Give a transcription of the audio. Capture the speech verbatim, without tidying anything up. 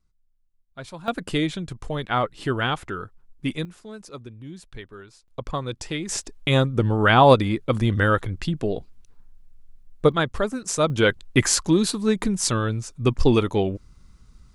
I shall have occasion to point out hereafter the influence of the newspapers upon the taste and the morality of the American people. But my present subject exclusively concerns the political